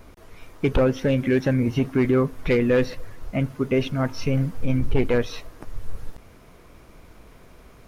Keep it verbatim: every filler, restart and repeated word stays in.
It also includes a music video, trailers, and footage not seen in theaters.